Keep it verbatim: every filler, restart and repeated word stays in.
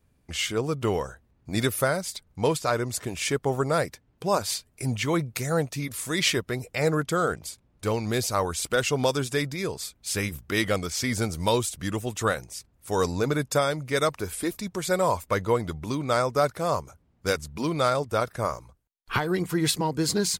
Shilador. Need it fast? Most items can ship overnight. Plus, enjoy guaranteed free shipping and returns. Don't miss our special Mother's Day deals. Save big on the season's most beautiful trends. For a limited time, get up to fifty percent off by going to Blue Nile dot com. That's Blue Nile dot com. Hiring for your small business?